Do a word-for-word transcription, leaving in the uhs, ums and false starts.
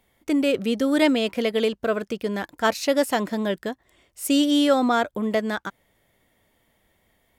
ത്തിന്റെ വിദൂര മേഖലകളിൽ പ്രവർത്തിക്കുന്ന കർഷക സംഘങ്ങൾക്ക് സിഇഒമാർ ഉണ്ടെന്ന